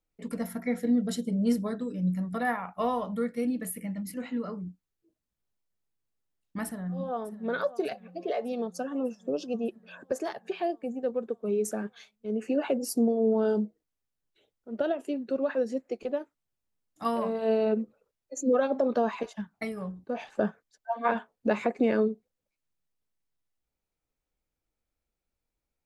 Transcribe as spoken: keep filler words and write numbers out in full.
انتوا كده فاكره فيلم الباشا تلميذ برضو؟ يعني كان طالع اه دور تاني بس كان تمثيله حلو قوي مثلا. اه، ما انا قصدي الحاجات القديمه بصراحه، ما شفتوش جديد. بس لا، في حاجات جديده برضو كويسه. يعني في واحد اسمه، كان طالع فيه بدور واحده ست كده. اه آه اسمه رغده متوحشه. ايوه. تحفه بصراحه، ضحكني قوي.